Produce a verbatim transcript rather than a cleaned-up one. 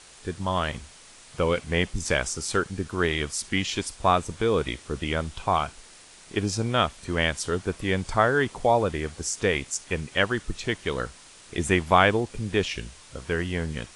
mind, though it may possess a certain degree of specious plausibility for the untaught, it is enough to answer that the entire equality of the States in every particular is a vital condition of their union.